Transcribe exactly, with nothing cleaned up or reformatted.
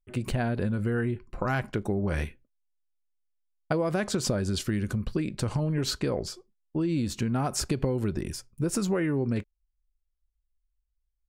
C A D in a very practical way. I will have exercises for you to complete to hone your skills. Please do not skip over these. This is where you will make